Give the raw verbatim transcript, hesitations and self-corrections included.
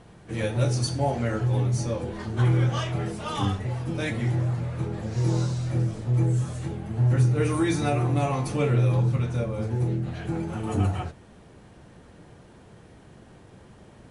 Yeah, that's a small miracle in itself. Thank you. There's, there's a reason that I'm not on Twitter, though, I'll put it that way.